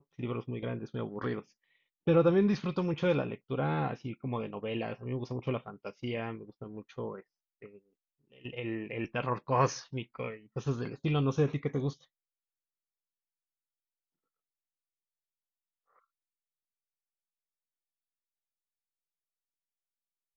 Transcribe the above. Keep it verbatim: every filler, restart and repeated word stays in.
libros muy grandes, muy aburridos. Pero también disfruto mucho de la lectura, así como de novelas. A mí me gusta mucho la fantasía, me gusta mucho este, el, el- el terror cósmico y cosas del estilo. No sé a ti qué te gusta.